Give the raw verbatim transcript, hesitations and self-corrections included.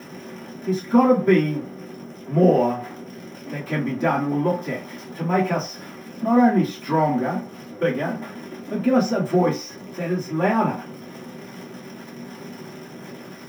There's got to be more that can be done or looked at to make us not only stronger, bigger, but give us a voice that is louder.